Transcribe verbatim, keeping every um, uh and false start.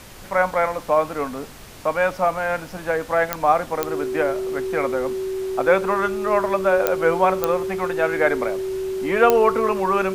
അഭിപ്രായം പറയാനുള്ള സ്വാതന്ത്ര്യമുണ്ട്. സമയസമയമനുസരിച്ച് അഭിപ്രായങ്ങൾ മാറി പറയുന്നൊരു വ്യക്തി വ്യക്തിയാണ് അദ്ദേഹം. അദ്ദേഹത്തിനോടുള്ള ബഹുമാനം നിലനിർത്തിക്കൊണ്ട് ഞാനൊരു കാര്യം പറയാം. ഈഴവ വോട്ടുകൾ മുഴുവനും